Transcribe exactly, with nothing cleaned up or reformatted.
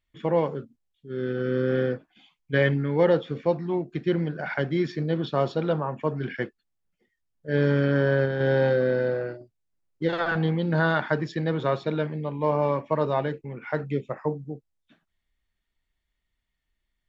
فرائض، لأنه ورد في فضله كتير من الأحاديث النبي صلى الله عليه وسلم عن فضل الحج. يعني منها حديث النبي صلى الله عليه وسلم: إن الله فرض عليكم الحج فحجوا.